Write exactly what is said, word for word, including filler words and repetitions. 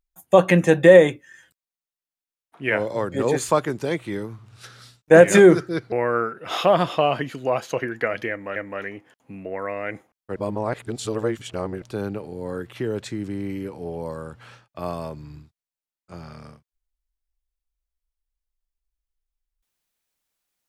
fucking today. Yeah. Or, or no just, fucking thank you. That yeah. too. Or, haha, you lost all your goddamn money, moron. Right, Malak Consideration, or Kira T V, or um, uh,